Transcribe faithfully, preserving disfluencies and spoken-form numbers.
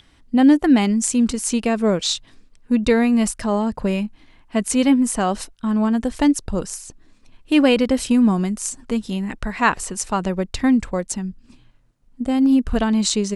None of the men seemed to see Gavroche, who during this colloquy had seated himself on one of the fence posts. He waited a few moments, thinking that perhaps his father would turn towards him. Then he put on his shoes